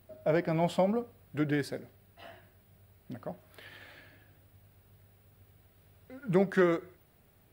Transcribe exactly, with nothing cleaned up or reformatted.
avec un ensemble de D S L. D'accord ? Donc, euh,